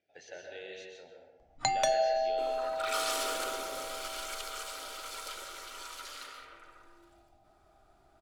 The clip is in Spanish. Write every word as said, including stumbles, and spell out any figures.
A pesar de esto, Lara siguió